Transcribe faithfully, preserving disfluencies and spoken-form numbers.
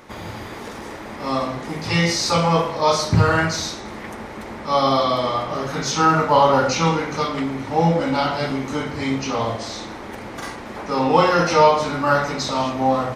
Um, in case some of us parents uh, are concerned about our children coming home and not having good paying jobs. The lawyer jobs in America sound more